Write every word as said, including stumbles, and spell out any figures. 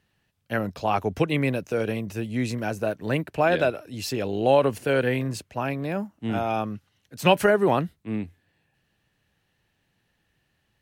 Aaron Clark, or putting him in at thirteen to use him as that link player yeah. that you see a lot of thirteens playing now. Mm. Um, it's not for everyone. Mm.